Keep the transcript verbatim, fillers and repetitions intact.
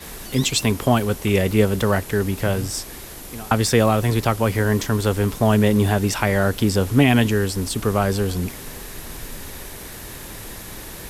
interesting point with the idea of a director, because you know, obviously a lot of things we talk about here in terms of employment, and you have these hierarchies of managers and supervisors, and